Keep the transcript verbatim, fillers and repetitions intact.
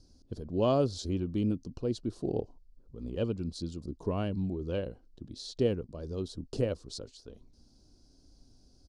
If it was, he'd have been at the place before, when the evidences of the crime were there to be stared at by those who care for such things.